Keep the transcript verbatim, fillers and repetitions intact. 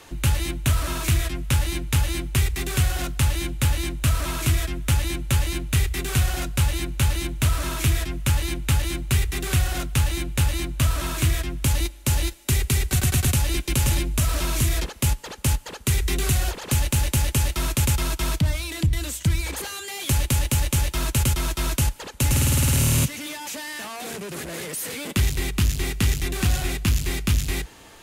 All over the place.